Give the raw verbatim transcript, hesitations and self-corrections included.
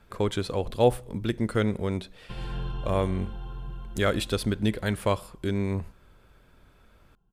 Coaches auch drauf blicken können und ähm, ja, ich das mit Nick einfach in